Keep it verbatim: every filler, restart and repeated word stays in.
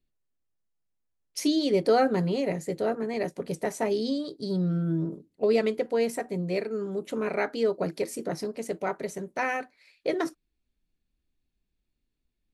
Sí, de todas maneras, de todas maneras, porque estás ahí y mm, obviamente puedes atender mucho más rápido cualquier situación que se pueda presentar. Es más